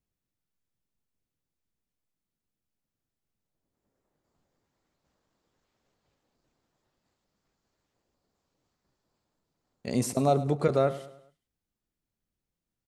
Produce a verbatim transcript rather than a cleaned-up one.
Ya insanlar bu kadar